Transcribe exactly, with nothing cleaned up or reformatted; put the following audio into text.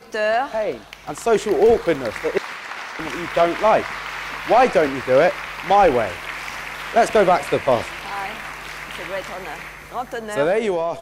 Pain and social awkwardness that is that you don't like. Why don't you do it my way? Let's go back to the past. Hi. It's a great honour. Grand honneur. So there you are.